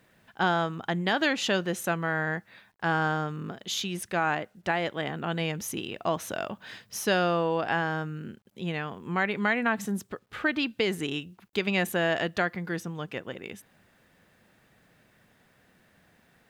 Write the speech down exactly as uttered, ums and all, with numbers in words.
Um, another show this summer, um, she's got Dietland on A M C also. So, um, you know, Marti, Marti Noxon's pr- pretty busy giving us a, a dark and gruesome look at ladies.